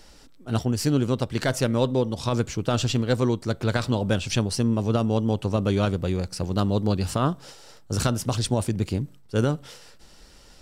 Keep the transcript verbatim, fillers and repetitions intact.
אנחנו ניסינו לבנות אפליקציה מאוד מאוד נוחה ופשוטה, אני חושב שעם רבולוט לקחנו הרבה, אני חושב שהם עושים עבודה מאוד מאוד טובה ב-יו איי וב-יו אקס, עבודה מאוד מאוד יפה, אז אחד נשמח לשמוע פידבקים, בסדר?